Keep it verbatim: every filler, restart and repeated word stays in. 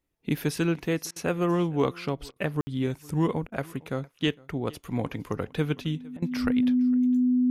He facilitates several workshops every year throughout Africa geared towards promoting productivity and trade.